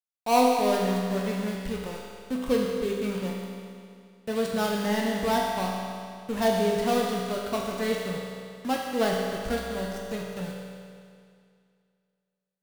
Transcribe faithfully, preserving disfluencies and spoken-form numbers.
all foreigners were ignorant people who couldn't speak English. There was not a man in Black Hawk who had the intelligence or cultivation, much less the personal distinction